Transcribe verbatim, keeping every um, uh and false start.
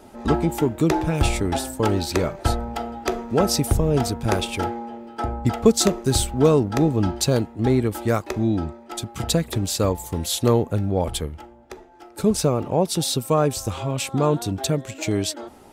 looking for good pastures for his yachts. Once he finds a pasture, he puts up this well-woven tent made of yak wool to protect himself from snow and water. Kungsan also survives the harsh mountain temperatures